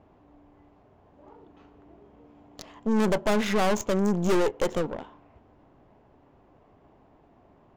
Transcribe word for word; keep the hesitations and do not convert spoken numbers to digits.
Надо, пожалуйста, не делай этого.